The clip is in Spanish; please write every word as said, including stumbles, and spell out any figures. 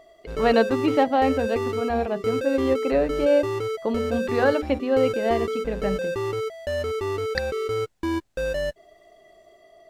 Bueno, tú quizás vas a encontrar que fue una aberración, pero yo creo que como cumplió el objetivo de quedar así crocante.